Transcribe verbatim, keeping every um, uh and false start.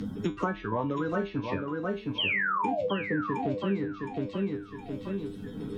The pressure on the relationship. On the relationship. Each person should continue. Should continue. Should continue. Should continue.